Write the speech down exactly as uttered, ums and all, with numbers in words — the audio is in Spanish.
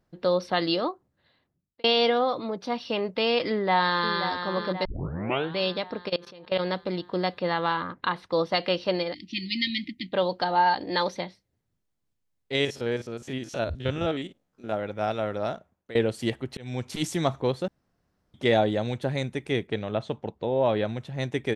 todo salió, pero mucha gente la como que empezó a hablar de ella porque decían que era una película que daba asco, o sea que genera, genuinamente te provocaba náuseas. Eso, eso, sí, o sea, yo no la vi, la verdad, la verdad, pero sí escuché muchísimas cosas, que había mucha gente que, que no la soportó, había mucha gente que